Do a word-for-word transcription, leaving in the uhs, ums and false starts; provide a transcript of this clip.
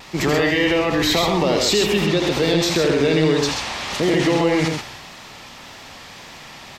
drag it out or something, but see if you can get the van started anyways. I'm gonna go in